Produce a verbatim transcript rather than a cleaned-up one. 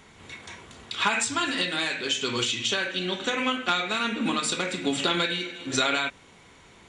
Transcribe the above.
حتما عنایت داشته باشید. شاید این نکته رو من قبلا هم به مناسبتی گفتم ولی ضرر